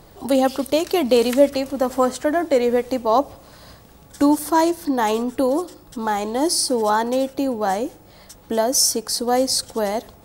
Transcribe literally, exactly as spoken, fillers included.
we have to take a derivative, the first order derivative of two five nine two minus one eighty y plus six y square